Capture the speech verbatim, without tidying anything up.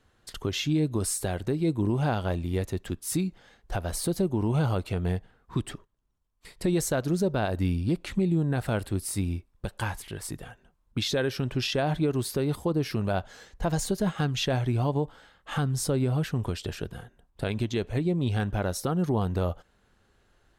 کشی گسترده گروه اقلیت توتسی توسط گروه حاکم هوتو. طی صد روز بعدی یک میلیون نفر توتسی به قتل رسیدن. بیشترشون تو شهر یا روستای خودشون و توسط همشهری ها و همسایه هاشون کشته شدن، تا اینکه جبهه میهن پرستان رواندا